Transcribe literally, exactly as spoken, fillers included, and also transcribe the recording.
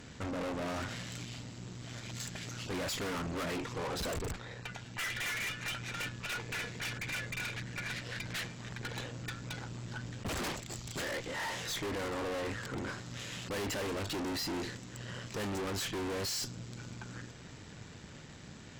above uh, the guest room. Right, hold on a second. Alright, screw down all the way. I'm ready to tell you lefty loosey. Then you unscrew this.